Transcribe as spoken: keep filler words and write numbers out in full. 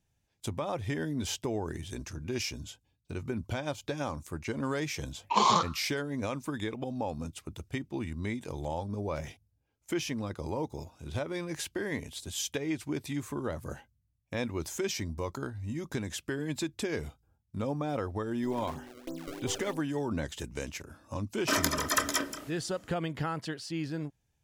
It's about hearing the stories and traditions that have been passed down for generations and sharing unforgettable moments with the people you meet along the way. Fishing like a local is having an experience that stays with you forever. And with Fishing Booker, you can experience it too, no matter where you are. Discover your next adventure on Fishing Booker. This upcoming concert season,